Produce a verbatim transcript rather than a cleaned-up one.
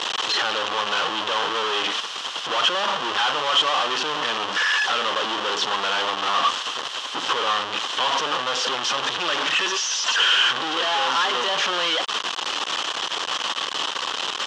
is kind of one that we don't really watch a lot. We haven't watched a lot, obviously, and I don't know about you, but it's one that I will not put on often unless doing something like this. Yeah, I definitely...